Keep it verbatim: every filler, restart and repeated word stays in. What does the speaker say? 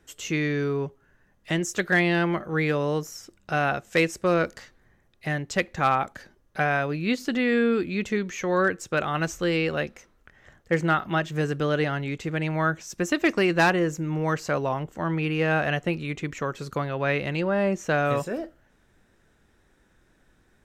to Instagram Reels, uh, Facebook, and TikTok. Uh, we used to do YouTube Shorts, but honestly, like, there's not much visibility on YouTube anymore. Specifically, that is more so long form media, and I think YouTube Shorts is going away anyway. So is it?